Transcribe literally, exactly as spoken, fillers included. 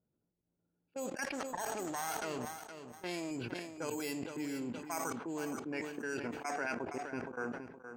So that's, that's a lot of things that go into proper coolant mixtures and proper application for